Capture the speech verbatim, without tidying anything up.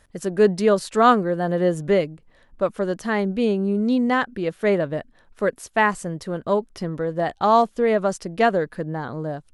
It's a good deal stronger than it is big, but for the time being you need not be afraid of it, for it's fastened to an oak timber that all three of us together could not lift.